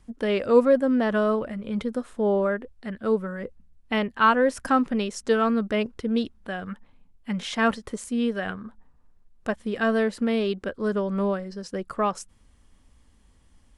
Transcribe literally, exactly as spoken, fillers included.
They over the meadow and into the ford and over it, and Otter's company stood on the bank to meet them, and shouted to see them, but the others made but little noise as they crossed.